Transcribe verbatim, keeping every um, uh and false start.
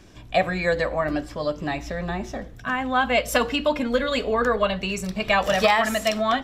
Every year their ornaments will look nicer and nicer. I love it. So people can literally order one of these and pick out whatever yes. ornament they want?